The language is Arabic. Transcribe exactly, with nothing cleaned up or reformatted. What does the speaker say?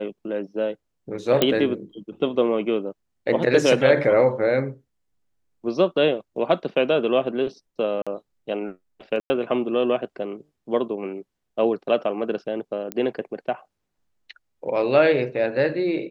هياكلها ازاي. بالظبط. الحاجات دي بت- بتفضل موجودة. انت وحتى في لسه إعداد فاكر اهو، فاهم. بالظبط أيوة، وحتى في إعداد الواحد لسه يعني، في إعداد الحمد لله الواحد كان برضه من أول ثلاثة على المدرسة يعني، فالدنيا كانت مرتاحة. والله في اعدادي